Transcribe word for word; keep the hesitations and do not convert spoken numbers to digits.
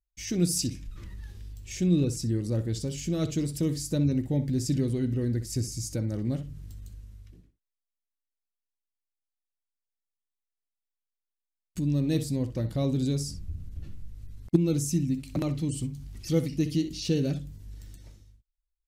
Şunu sil. Şunu da siliyoruz arkadaşlar. Şunu açıyoruz. Trafik sistemlerini komple siliyoruz. O öbür oyundaki ses sistemler bunlar. Bunların hepsini ortadan kaldıracağız. Bunları sildik. Bunlar olsun. Trafikteki şeyler.